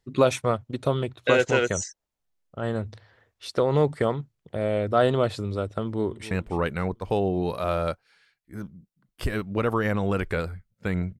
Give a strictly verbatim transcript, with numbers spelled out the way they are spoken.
Mektuplaşma. Bir ton Evet, mektuplaşma okuyorum. evet. Aynen. İşte onu okuyorum. Ee, daha yeni başladım zaten bu şey. Example right now with the whole uh, whatever Analytica thing